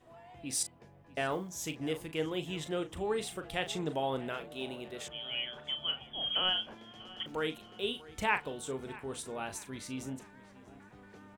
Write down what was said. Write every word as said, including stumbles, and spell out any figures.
He's down significantly. He's notorious for catching the ball and not gaining additional. Break eight tackles over the course of the last three seasons.